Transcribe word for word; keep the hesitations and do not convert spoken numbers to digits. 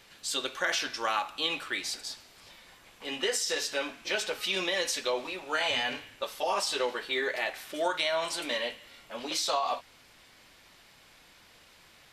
so the pressure drop increases. In this system, just a few minutes ago, we ran the faucet over here at four gallons a minute, and we saw a